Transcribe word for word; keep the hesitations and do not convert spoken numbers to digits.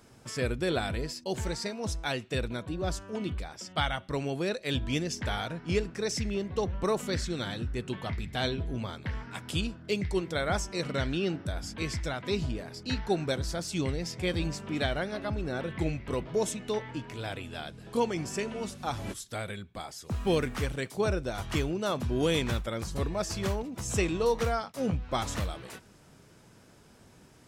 Cerdelares ofrecemos alternativas únicas para promover el bienestar y el crecimiento profesional de tu capital humano. Aquí encontrarás herramientas, estrategias y conversaciones que te inspirarán a caminar con propósito y claridad. Comencemos a ajustar el paso, porque recuerda que una buena transformación se logra un paso a la vez.